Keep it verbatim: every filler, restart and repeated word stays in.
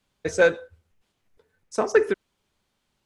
I said, sounds like